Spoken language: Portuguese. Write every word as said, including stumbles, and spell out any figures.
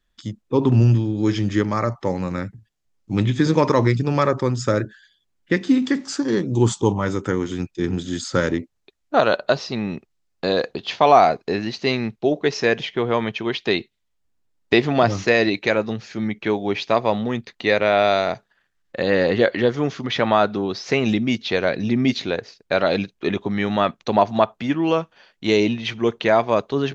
que todo mundo hoje em dia maratona, né? É muito difícil encontrar alguém que não maratona de série. O que é que, que é que você gostou mais até hoje em termos de série? Cara, assim, é, eu te falar, existem poucas séries que eu realmente gostei. Teve uma Ah, série que era de um filme que eu gostava muito, que era. É, já, já viu um filme chamado Sem Limite? Era Limitless. Era, ele, ele comia uma, tomava uma pílula e aí ele desbloqueava todas as